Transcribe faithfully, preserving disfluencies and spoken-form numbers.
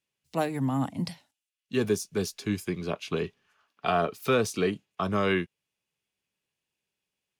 blow your mind? Yeah, there's there's two things actually. Uh, firstly, I know